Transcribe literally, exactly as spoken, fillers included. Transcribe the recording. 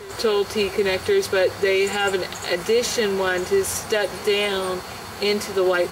Total T connectors, but they have an addition one to step down into the white